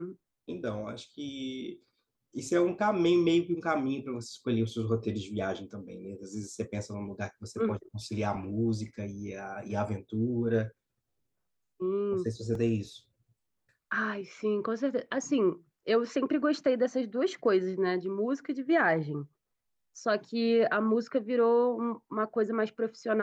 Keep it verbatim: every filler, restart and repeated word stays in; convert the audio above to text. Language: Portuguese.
Então, acho que isso é um caminho, meio que um caminho para você escolher os seus roteiros de viagem também, né? Às vezes você pensa num lugar que você hum. pode conciliar a música e a, e a aventura. Hum. Não sei se você tem isso. Ai, sim, com certeza. Assim, eu sempre gostei dessas duas coisas, né? De música e de viagem. Só que a música virou uma coisa mais profissional